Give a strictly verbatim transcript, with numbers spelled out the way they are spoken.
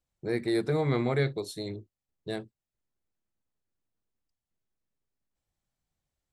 Desde que yo tengo memoria cocino. Ya.